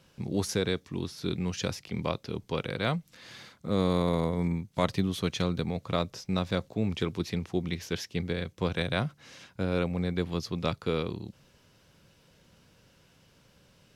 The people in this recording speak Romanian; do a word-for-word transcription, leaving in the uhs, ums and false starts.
U S R Plus nu și-a schimbat părerea. Partidul Social Democrat n-avea cum, cel puțin public, să-și schimbe părerea. Rămâne de văzut dacă